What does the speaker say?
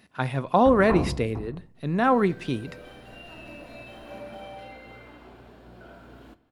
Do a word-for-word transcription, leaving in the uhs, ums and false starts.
I have already stated, and now repeat,